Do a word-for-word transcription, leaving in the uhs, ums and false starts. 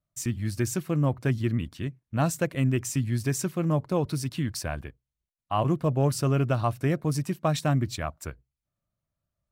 yüzde sıfır nokta yirmi iki, Nasdaq endeksi yüzde sıfır nokta otuz iki yükseldi. Avrupa borsaları da haftaya pozitif başlangıç yaptı.